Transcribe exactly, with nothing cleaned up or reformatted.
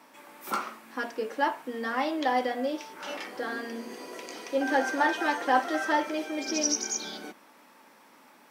Hat geklappt? Nein, leider nicht. Dann jedenfalls manchmal klappt es halt nicht mit dem